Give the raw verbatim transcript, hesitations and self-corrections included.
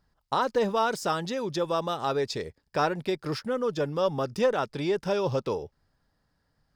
આ તહેવાર સાંજે ઉજવવામાં આવે છે કારણ કે કૃષ્ણનો જન્મ મધ્યરાત્રિએ થયો હતો.